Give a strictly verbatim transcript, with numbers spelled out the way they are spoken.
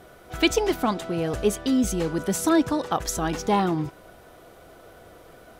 Fitting the front wheel is easier with the cycle upside down.